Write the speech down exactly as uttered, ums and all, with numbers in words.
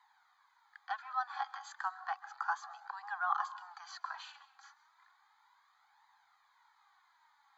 Everyone had their scumbag classmate going around asking these questions.